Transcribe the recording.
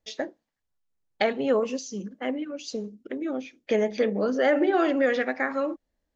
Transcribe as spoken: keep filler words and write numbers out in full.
É miojo, sim. É miojo, sim. É miojo. Porque ele é cremoso. É miojo, miojo é macarrão.